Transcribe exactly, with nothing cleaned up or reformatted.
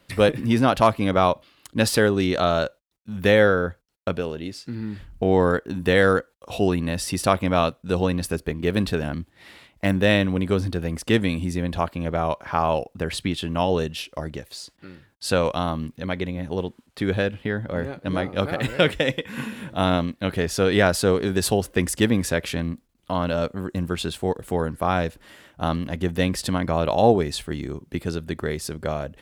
but he's not talking about necessarily uh, their abilities mm-hmm. or their holiness. He's talking about the holiness that's been given to them. And then when he goes into Thanksgiving, he's even talking about how their speech and knowledge are gifts. Mm. So, um, am I getting a little too ahead here, or yeah, am no, I okay? No, yeah. Okay, um, okay. So yeah, so this whole Thanksgiving section on uh, in verses four, four and five, um, I give thanks to my God always for you because of the grace of God